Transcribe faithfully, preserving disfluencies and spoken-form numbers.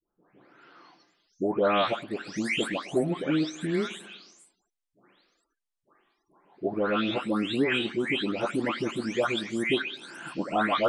Oder hat sich das Gefühl plötzlich komisch angefühlt? Oder dann hat man so getötet und hat jemand für die Sache getötet und einmal